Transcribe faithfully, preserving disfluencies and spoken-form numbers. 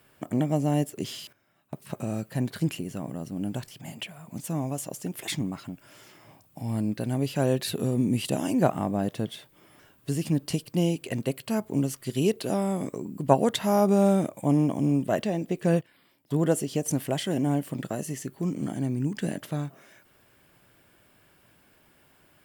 Andererseits, ich habe äh, keine Trinkgläser oder so. Und dann dachte ich, Mensch, muss doch mal was aus den Flaschen machen. Und dann habe ich halt äh, mich da eingearbeitet, bis ich eine Technik entdeckt habe und das Gerät äh, gebaut habe und, und weiterentwickelt, so dass ich jetzt eine Flasche innerhalb von dreißig Sekunden, einer Minute etwa